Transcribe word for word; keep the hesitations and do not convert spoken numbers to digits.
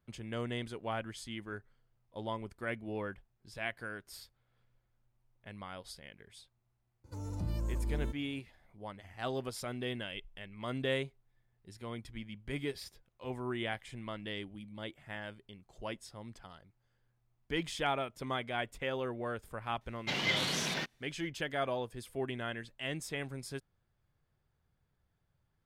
bunch of no names at wide receiver, along with Greg Ward, Zach Ertz, and Miles Sanders. It's going to be one hell of a Sunday night, and Monday is going to be the biggest overreaction Monday we might have in quite some time. Big shout out to my guy Taylor Worth for hopping on the show. Make sure you check out all of his 49ers and San Francisco